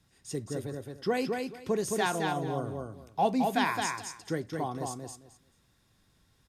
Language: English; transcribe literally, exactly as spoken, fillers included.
said Griffith. Griffith. Drake, Drake, put a, put saddle, a saddle on Worm. Worm. I'll be, I'll fast, be fast, Drake, Drake promised. promised.